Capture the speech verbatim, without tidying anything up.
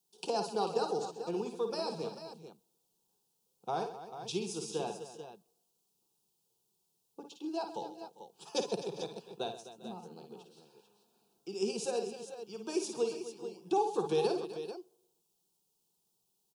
cast out devils, and we forbade him. All right? Jesus said, what'd you do that for? That's modern language. He said, you basically, don't forbid him.